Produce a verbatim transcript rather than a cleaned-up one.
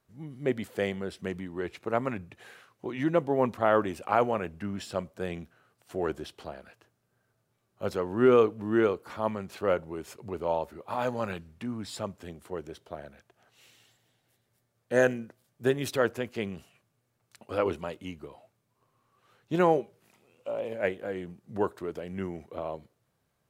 maybe famous, maybe rich, but I'm going to, well, your number one priority is I want to do something for this planet. That's a real, real common thread with, with all of you. I want to do something for this planet. And then you start thinking, well, that was my ego. You know, I, I, I worked with, I knew um,